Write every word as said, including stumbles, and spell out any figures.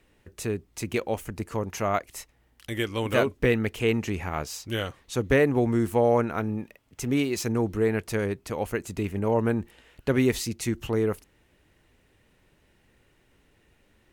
to, to get offered the contract and get loaned that out. Ben McKendry has. Yeah. So Ben will move on, and to me, it's a no-brainer to to offer it to Davy Norman, W F C two player of